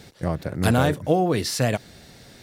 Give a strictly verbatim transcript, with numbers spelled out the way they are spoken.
Joo, te, and I've always said